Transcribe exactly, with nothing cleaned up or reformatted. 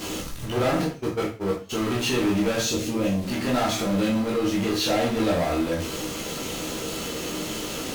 Durante il suo percorso riceve diversi affluenti che nascono dai numerosi ghiacciai della valle.